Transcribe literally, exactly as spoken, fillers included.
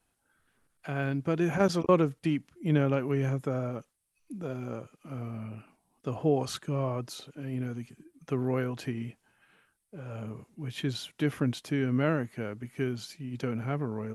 and but it has a lot of deep, you know, like we have the the uh, the horse guards, uh, you know, the the royalty, uh, which is different to America because you don't have a royalty.